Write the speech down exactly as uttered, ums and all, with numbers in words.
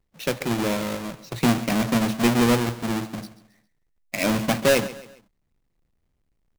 بشكل آه، سخيف، يعني مثلا مش بيجري ورا الفلوس مثلا، يعني هو مش محتاج.